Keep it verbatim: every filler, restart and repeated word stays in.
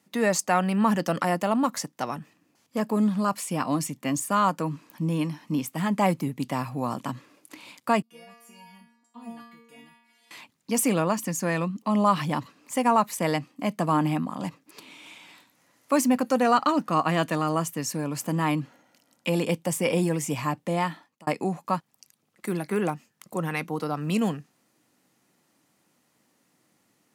työstä on niin mahdoton ajatella maksettavan. Ja kun lapsia on sitten saatu, niin niistähän täytyy pitää huolta. Kaikki eivät siihen aina kykene. Ja silloin lastensuojelu on lahja sekä lapselle että vanhemmalle. Voisimmeko todella alkaa ajatella lastensuojelusta näin, eli että se ei olisi häpeä tai uhka? Kyllä, kyllä, kunhan ei puututa minun